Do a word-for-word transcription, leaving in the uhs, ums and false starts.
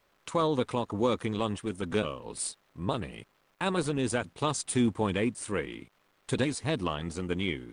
twelve o'clock working lunch with the girls. Money. Amazon is at plus two point eight three. Today's headlines in the news.